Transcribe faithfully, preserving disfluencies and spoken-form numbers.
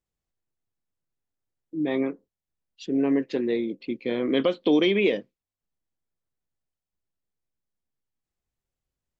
बैंगन, शिमला मिर्च चल जाएगी, ठीक है, मेरे पास तोरई भी है।